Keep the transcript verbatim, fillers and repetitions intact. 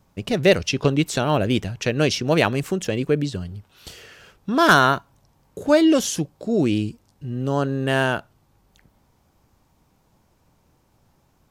E che è vero, ci condizionano la vita, cioè noi ci muoviamo in funzione di quei bisogni. Ma quello su cui non